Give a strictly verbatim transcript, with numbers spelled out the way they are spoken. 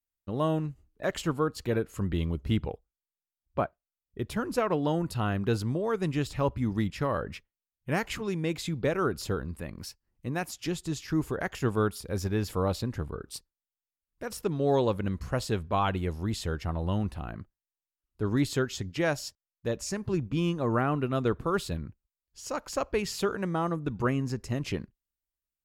Alone, extroverts get it from being with people. But it turns out alone time does more than just help you recharge. It actually makes you better at certain things, and that's just as true for extroverts as it is for us introverts. That's the moral of an impressive body of research on alone time. The research suggests that simply being around another person sucks up a certain amount of the brain's attention.